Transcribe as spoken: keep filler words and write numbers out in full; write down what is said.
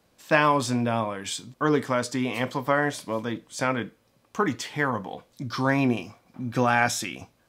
thousand dollars. Early Class D amplifiers, well, they sounded pretty terrible. Grainy, glassy,